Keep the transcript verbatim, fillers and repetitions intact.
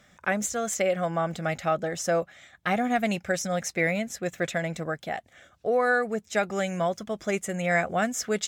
I'm still a stay-at-home mom to my toddler, so I don't have any personal experience with returning to work yet, or with juggling multiple plates in the air at once, which